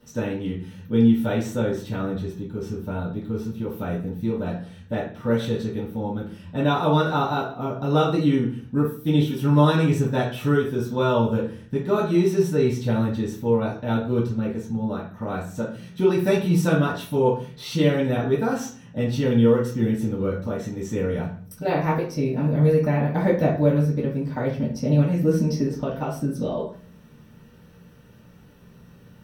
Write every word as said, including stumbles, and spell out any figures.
stay in you when you face those challenges because of uh, because of your faith, and feel that that pressure to conform. And and I I, want, I, I, I love that you re- finish with reminding us of that truth as well, that, that God uses these challenges for our, our good to make us more like Christ. So Julie, thank you so much for sharing that with us and sharing your experience in the workplace in this area. No, happy to. I'm, I'm really glad. I hope that word was a bit of encouragement to anyone who's listening to this podcast as well.